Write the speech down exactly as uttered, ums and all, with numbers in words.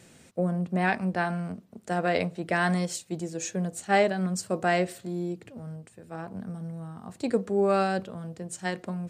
und merken dann dabei irgendwie gar nicht, wie diese schöne Zeit an uns vorbeifliegt und wir warten immer nur auf die Geburt und den Zeitpunkt,